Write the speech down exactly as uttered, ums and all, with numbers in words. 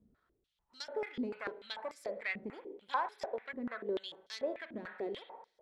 మకర లేదా మకర సంక్రాంతిని భారత ఉపఖండంలోని అనేక ప్రాంతాల్లో